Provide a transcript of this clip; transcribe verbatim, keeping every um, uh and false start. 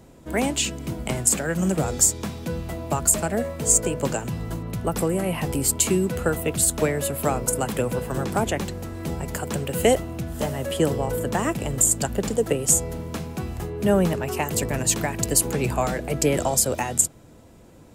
branch and started on the rugs. Box cutter, staple gun. Luckily, I had these two perfect squares of rugs left over from our project. I cut them to fit, then I peeled off the back and stuck it to the base. Knowing that my cats are going to scratch this pretty hard, I did also add